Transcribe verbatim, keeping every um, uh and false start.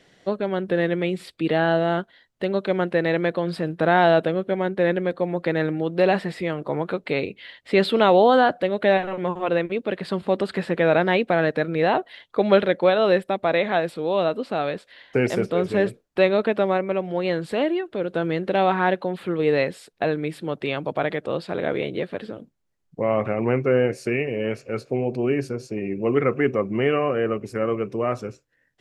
Tengo que mantenerme inspirada, tengo que mantenerme concentrada, tengo que mantenerme como que en el mood de la sesión, como que, ok, si es una boda, tengo que dar lo mejor de mí porque son fotos que se quedarán ahí para la eternidad, como el recuerdo de esta pareja de su boda, tú sabes. Sí, sí, sí, Entonces, sí. tengo que tomármelo muy en serio, pero también trabajar con fluidez al mismo tiempo para que todo salga bien, Jefferson. Wow, realmente sí, es, es como tú dices, y vuelvo y repito, admiro eh, lo que sea lo que tú haces.